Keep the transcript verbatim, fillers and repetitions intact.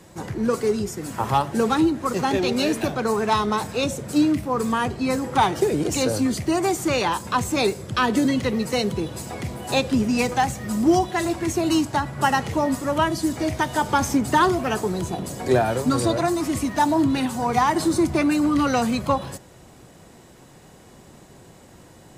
Lo que dicen. Ajá. Lo más importante en este programa es informar y educar. Que si usted desea hacer ayuno intermitente, X dietas, busca al especialista para comprobar si usted está capacitado para comenzar. Claro. Nosotros claro. necesitamos mejorar su sistema inmunológico.